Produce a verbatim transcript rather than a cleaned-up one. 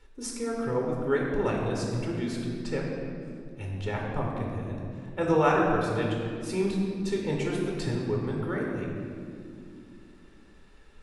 The Scarecrow with great politeness introduced Tip and Jack Pumpkinhead, and the latter personage seemed to interest the Tin Woodman greatly.